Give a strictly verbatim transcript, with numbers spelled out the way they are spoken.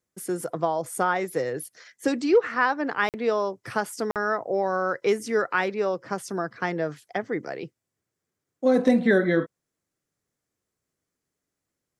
of all sizes. So do you have an ideal customer, or is your ideal customer kind of everybody? Well, I think you're you're